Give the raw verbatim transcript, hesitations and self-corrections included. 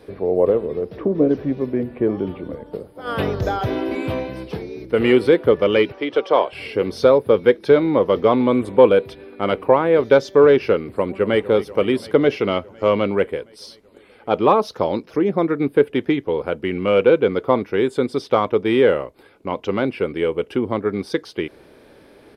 or whatever. There are too many people being killed in Jamaica. The music of the late Peter Tosh, himself a victim of a gunman's bullet, and a cry of desperation from Jamaica's police commissioner, Herman Ricketts. At last count, three hundred fifty people had been murdered in the country since the start of the year, not to mention the over two hundred sixty